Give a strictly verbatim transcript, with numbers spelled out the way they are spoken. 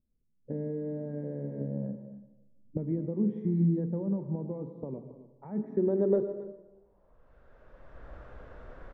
آه، ما بيقدروش يتوانوا في موضوع الصلاة، عكس ما انا مثلا